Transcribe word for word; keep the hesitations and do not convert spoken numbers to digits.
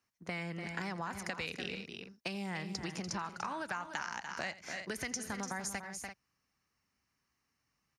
than ayahuasca, baby. And we can talk all about that, but listen to some of our sec-